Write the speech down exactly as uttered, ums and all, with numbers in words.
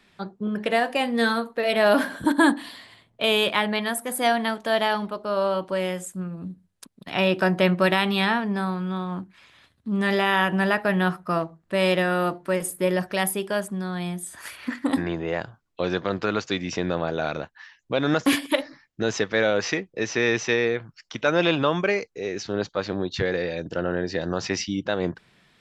O- Creo que no, pero eh, al menos que sea una autora un poco, pues, mm, eh, contemporánea, no, no, no la, no la conozco, pero pues de los clásicos no es. Ni idea. O de pronto lo estoy diciendo mal, la verdad. Bueno, no sé, no sé, pero sí, ese, ese, quitándole el nombre, es un espacio muy chévere dentro de la universidad. No sé si también